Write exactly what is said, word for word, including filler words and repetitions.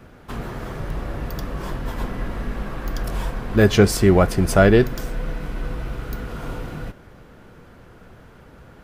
Let's just see what's inside it.